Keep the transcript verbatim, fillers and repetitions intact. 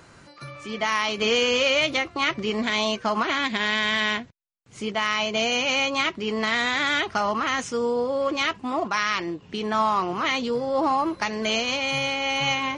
สิได้เด้ยักยับดินให้เขามาหาสิได้เด้ยับดินนาเขามาสู่ยับหมู่บ้านพี่น้องมาอยู่โฮมกันเด้